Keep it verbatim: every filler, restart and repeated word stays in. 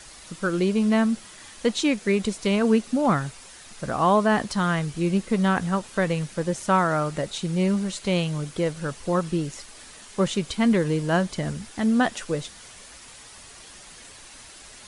of her leaving them that she agreed to stay a week more. But all that time Beauty could not help fretting for the sorrow that she knew her staying would give her poor Beast, for she tenderly loved him, and much wished